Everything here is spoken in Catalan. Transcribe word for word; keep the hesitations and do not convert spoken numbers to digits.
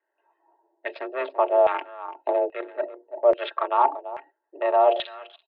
Exemple es posa en el text escolar de dos